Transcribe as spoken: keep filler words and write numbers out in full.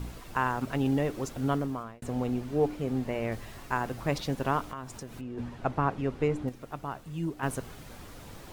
um, and you know it was anonymized, and when you walk in there, uh, the questions that are asked of you about your business, but about you as a